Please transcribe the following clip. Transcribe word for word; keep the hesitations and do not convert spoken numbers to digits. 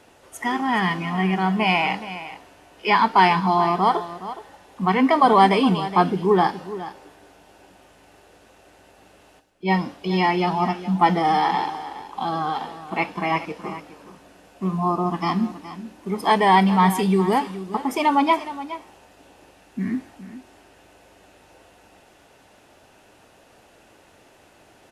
Sekarang yang lagi rame, yang apa? Yang horor. Kemarin kan baru ada ini, Pabrik Gula. Yang iya yang orang yang pada uh, teriak-teriak gitu. Film horor kan. Terus ada animasi juga. Apa sih namanya? Hmm?